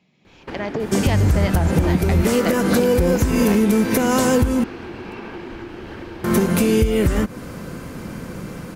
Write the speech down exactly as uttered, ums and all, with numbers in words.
And I didn't really understand it last time. I really like the shape.